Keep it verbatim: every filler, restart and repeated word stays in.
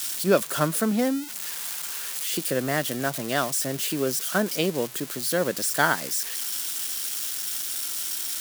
You have come from him?" She could imagine nothing else, and she was unable to preserve a disguise.